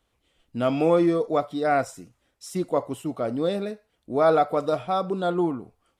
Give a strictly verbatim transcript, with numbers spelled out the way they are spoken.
na moyo wa kiasi, si kwa kusuka nywele wala kwa dhahabu na lulu